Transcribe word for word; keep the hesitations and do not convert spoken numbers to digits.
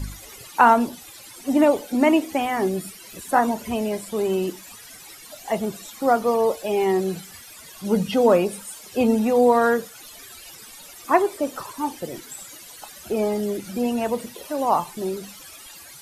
Um, you know, many fans simultaneously, I think, struggle and rejoice in your, I would say, confidence in being able to kill off. I mean,